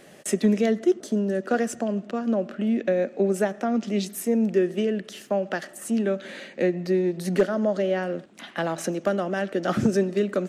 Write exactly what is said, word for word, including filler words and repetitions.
C'est une réalité qui ne correspond pas non plus euh, aux attentes légitimes de villes qui font partie là, euh, de, du Grand Montréal. Alors, ce n'est pas normal que dans une ville comme